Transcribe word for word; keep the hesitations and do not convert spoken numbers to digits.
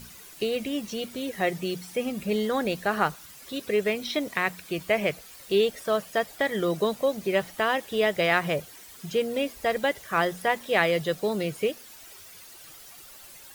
A D G P Hardeep Singh Dhillon ने कहा कि प्रिवेंशन एक्ट के तहत एक सौ सत्तर लोगों को गिरफ्तार किया गया है, जिनमें सरबत खालसा के आयोजकों में से